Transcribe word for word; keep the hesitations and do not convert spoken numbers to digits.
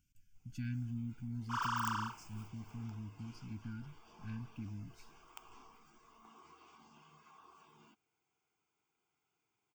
jam wrote music and lyrics, microphone, vocals, guitar, and keyboards.